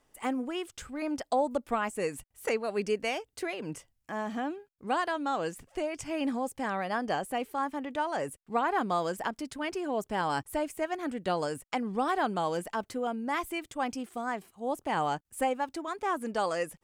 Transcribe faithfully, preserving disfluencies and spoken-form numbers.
And we've trimmed all the prices. See what we did there? Trimmed. Uh-huh. Ride-on mowers thirteen horsepower and under, save five hundred dollars. Ride-on mowers up to twenty horsepower, save seven hundred dollars. And ride-on mowers up to a massive twenty-five horsepower, save up to one thousand dollars.